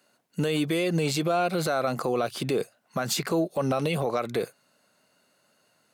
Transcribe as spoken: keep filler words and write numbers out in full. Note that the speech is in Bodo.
नैबे नैजिबा रोजा रांखौ लाखिदो, मानसिखौ अन्नानै हगारदो।